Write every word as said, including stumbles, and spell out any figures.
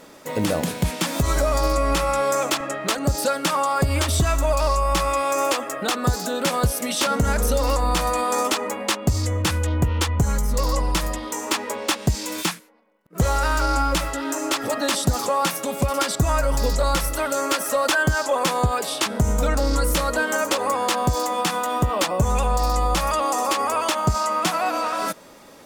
النوم. من تنهایی شبا نه من درست میشم نه تو رفت خودش نخواست گفتمش کار خداست دردم ساده نباش دردم ساده نباش